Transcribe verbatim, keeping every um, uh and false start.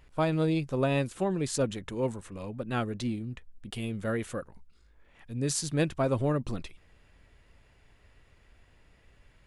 Finally, the lands formerly subject to overflow, but now redeemed, became very fertile. And this is meant by the Horn of Plenty.